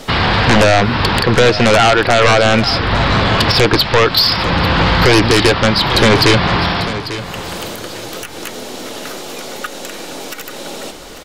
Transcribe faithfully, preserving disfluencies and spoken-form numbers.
And um, comparison to the outer tie rod ends, circuit sports, pretty big difference between the two.